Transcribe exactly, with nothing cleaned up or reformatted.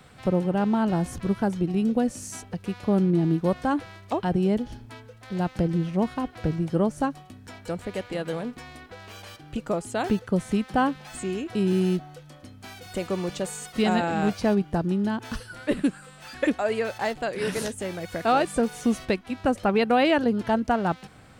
programa Las Brujas Bilingües, aquí con mi amigota oh. Ariel, la pelirroja, peligrosa. Don't forget the other one. Picosa. Picosita. Sí. Y tengo muchas... Tiene uh, mucha vitamina. Oh, you, I thought you were going to say my freckles. Oh, eso, sus pequitas también. No, a ella le encanta la